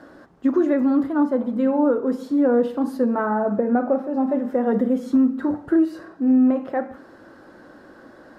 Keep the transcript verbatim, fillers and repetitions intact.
Du coup, je vais vous montrer dans cette vidéo aussi, euh, je pense, ma, ben, ma coiffeuse. En fait, je vais vous faire dressing tour plus make-up.